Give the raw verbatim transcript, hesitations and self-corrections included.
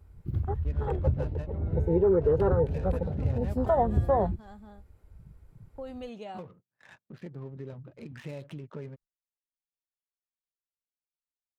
그래서 이름을 내 사랑이 바꿨어. 진짜 맛있어. हाँ हाँ कोई मिल गया उसे ढूंढ दिलाऊंगा एग्जैक्टली कोई